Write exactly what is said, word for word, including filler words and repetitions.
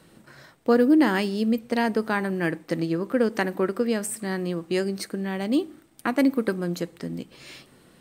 పొరుగున ఈ మిత్ర దుకాణం నడుపుతున్న యువకుడు తన కొడుకు వ్యవసాయాన్ని ఉపయోగించుకున్నాడని అతని కుటుంబం చెప్తుంది.